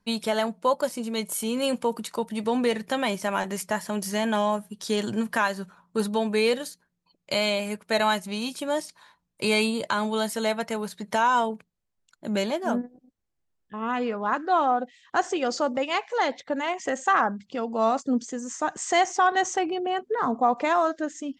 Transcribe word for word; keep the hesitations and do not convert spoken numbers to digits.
vi que ela é um pouco assim de medicina e um pouco de corpo de bombeiro também, chamada Estação dezenove, que ele- no caso, os bombeiros é, recuperam as vítimas e aí a ambulância leva até o hospital. É bem legal. Hum, ai, eu adoro. Assim, eu sou bem eclética, né? Você sabe que eu gosto, não precisa só- ser só nesse segmento, não. Qualquer outro, assim.